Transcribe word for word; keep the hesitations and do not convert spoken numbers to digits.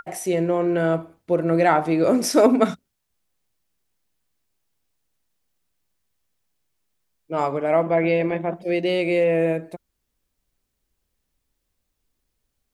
sexy e non pornografico, insomma. No, quella roba che mi hai fatto vedere che